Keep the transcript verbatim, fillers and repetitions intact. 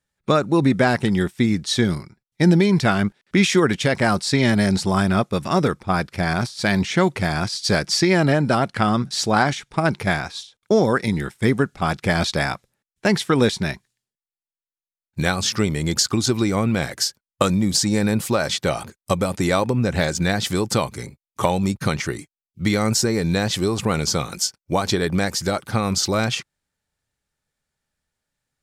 But we'll be back in your feed soon. In the meantime, be sure to check out C N N's lineup of other podcasts and showcasts at cnn.com slash podcasts or in your favorite podcast app. Thanks for listening. Now streaming exclusively on Max, a new C N N flash doc about the album that has Nashville talking, Call Me Country, Beyonce and Nashville's Renaissance. Watch it at max.com slash